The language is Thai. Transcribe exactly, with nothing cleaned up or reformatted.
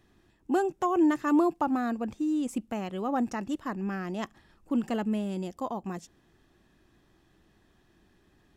เบื้องต้นนะคะเมื่อประมาณวันที่สิบแปดหรือว่าวันจันทร์ที่ผ่านมาเนี่ยคุณกะละแมเนี่ยก็ออกมา